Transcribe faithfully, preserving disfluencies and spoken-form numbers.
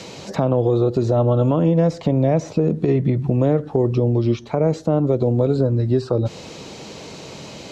تناقضات زمان ما این است که نسل بیبی بومر پر جنب و جوش تر هستند و دنبال زندگی سالم